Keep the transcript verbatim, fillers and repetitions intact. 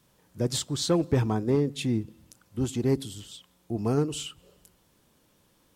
da discussão permanente dos direitos humanos,